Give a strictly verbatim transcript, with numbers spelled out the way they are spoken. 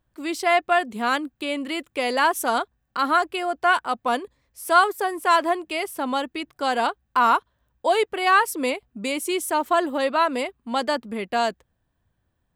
विषय पर ध्यान केन्द्रित कयलासँ अहाँकेँ ओतय अपन सभ संसाधनकेँ समर्पित करय आ ओहि प्रयासमे बेसी सफल होयबामे मदति भेटत।